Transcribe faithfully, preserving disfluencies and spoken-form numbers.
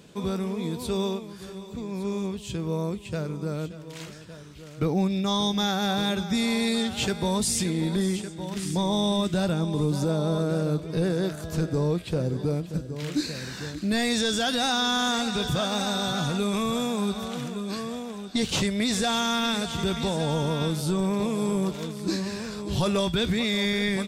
روی تو کوچه وا کردن، به اون نامردی که با سیلی مادرم رو زد اقتدا کردن. نیزه زدن به پهلوت، یکی میزد به بازوت، حالا ببین